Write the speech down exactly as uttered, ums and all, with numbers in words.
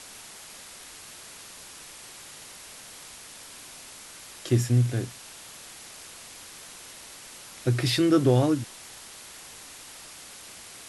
Kesinlikle. Akışında doğal